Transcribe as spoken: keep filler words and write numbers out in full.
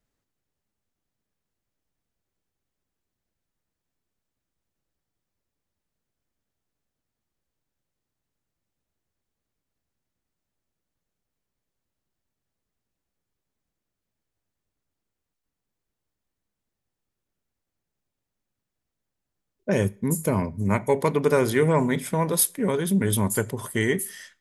É, então, na Copa do Brasil realmente foi uma das piores mesmo, até porque